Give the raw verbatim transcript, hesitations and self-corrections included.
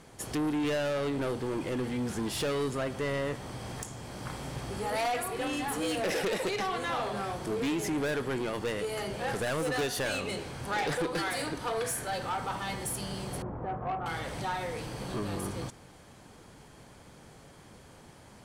studio, you know, doing interviews and shows like that. You gotta ask B T. We don't know. Well, B T better bring y'all back, because that was a good show. Right. So we do post like our behind the scenes and stuff on our diary, and you guys can